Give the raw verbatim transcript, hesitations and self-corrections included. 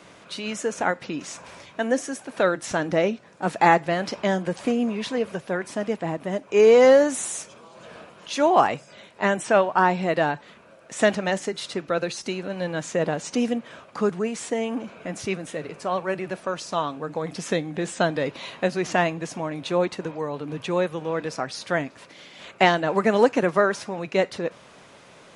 Jesus, our peace. And this is the third Sunday of Advent, and the theme usually of the third Sunday of Advent is joy. And so I had uh, sent a message to Brother Stephen, and I said, uh, Stephen, could we sing? And Stephen said, it's already the first song we're going to sing this Sunday, as we sang this morning, Joy to the World, and the joy of the Lord is our strength. And uh, we're going to look at a verse when we get to it.